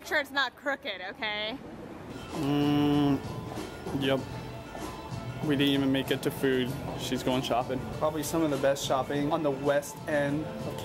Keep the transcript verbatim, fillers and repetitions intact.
Make sure it's not crooked, okay? Mm, yep. We didn't even make it to food. She's going shopping. Probably some of the best shopping on the west end of